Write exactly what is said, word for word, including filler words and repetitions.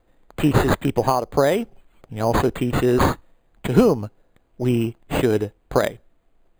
teaches people how to pray. He also teaches to whom we should pray.